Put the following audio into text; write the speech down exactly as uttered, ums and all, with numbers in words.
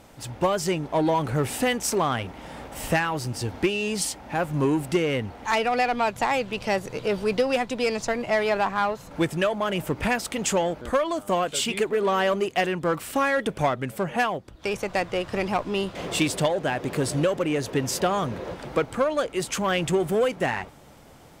It's buzzing along her fence line. Thousands of bees have moved in. I don't let them outside because if we do, we have to be in a certain area of the house. With no money for pest control, Perla thought she could rely on the Edinburgh Fire Department for help. They said that they couldn't help me. She's told that because nobody has been stung. But Perla is trying to avoid that.